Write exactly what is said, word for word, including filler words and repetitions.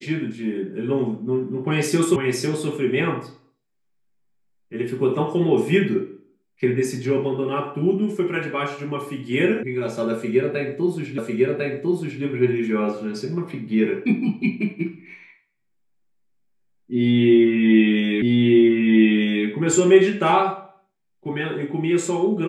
de ele não, não, não conheceu, conheceu o sofrimento, ele ficou tão comovido que ele decidiu abandonar tudo, foi para debaixo de uma figueira. Que engraçado, a figueira está em todos os a figueira tá em todos os livros religiosos, né? Sempre uma figueira. e, e começou a meditar, comia, e comia só um grão